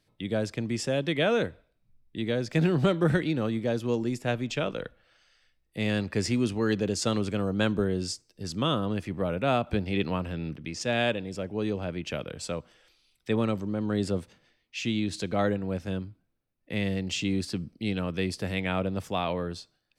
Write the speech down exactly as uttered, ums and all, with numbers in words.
You guys can be sad together. You guys can remember, you know, you guys will at least have each other. And because he was worried that his son was going to remember his his mom if he brought it up, and he didn't want him to be sad. And he's like, well, you'll have each other. So they went over memories of she used to garden with him, and she used to, you know, they used to hang out in the flowers.